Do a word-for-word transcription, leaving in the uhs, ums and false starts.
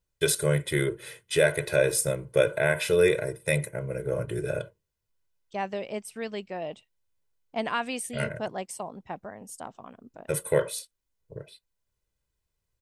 just going to jacketize them. But actually, I think I'm gonna go and do that. Yeah, it's really good. And obviously All you right. put like salt and pepper and stuff on them, but Of course. Of course.